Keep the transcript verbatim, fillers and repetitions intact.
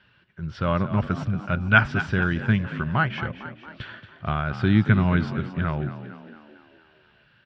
And so I don't know if it's a necessary thing for my show. Uh, so you can always, you know,